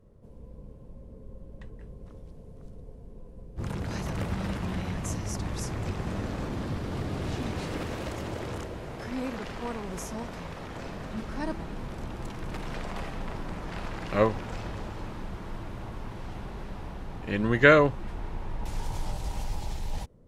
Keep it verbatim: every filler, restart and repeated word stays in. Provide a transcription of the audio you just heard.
Portal of the Soul King. Incredible. Oh. In we go.